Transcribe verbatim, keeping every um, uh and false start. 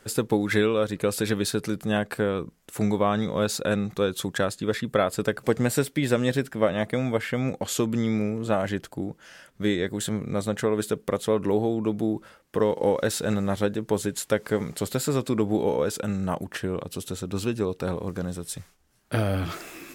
jste použil a říkal jste, že vysvětlit nějak fungování O S N, to je součástí vaší práce, tak pojďme se spíš zaměřit k nějakému vašemu osobnímu zážitku. Vy, jak už jsem naznačoval, vy jste pracoval dlouhou dobu pro O S N na řadě pozic, tak co jste se za tu dobu o O S N naučil a co jste se dozvěděl o téhle organizaci? Uh...